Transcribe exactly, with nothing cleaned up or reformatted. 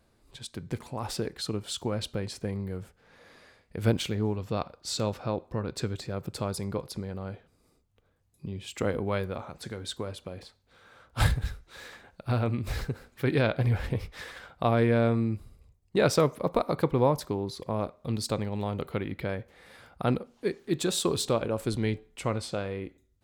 just the classic sort of Squarespace thing of eventually all of that self-help productivity advertising got to me, and I knew straight away that I had to go with Squarespace. um, but yeah, anyway, I um, yeah, so I've, I've put a couple of articles at understanding online dot co dot uk, and it, it just sort of started off as me trying to say,